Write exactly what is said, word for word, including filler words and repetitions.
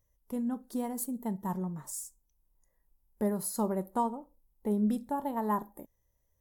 que no quieres intentarlo más. Pero sobre todo, te invito a regalarte